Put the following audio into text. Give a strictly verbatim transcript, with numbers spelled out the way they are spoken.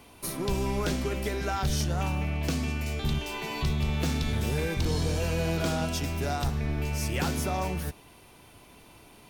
Su è quel che lascia, e dove la città si alza un